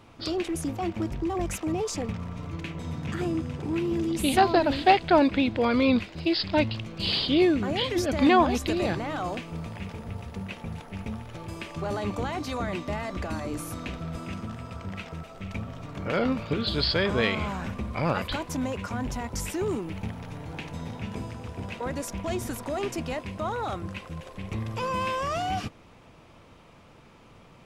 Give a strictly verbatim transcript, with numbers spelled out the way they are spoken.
dangerous event with no explanation. I'm really He sorry. has that effect on people. I mean, he's like huge. I understand you have no most idea. Of it now. Well, I'm glad you aren't bad guys. Well, who's to say they uh, aren't? I've got to make contact soon, or this place is going to get bombed.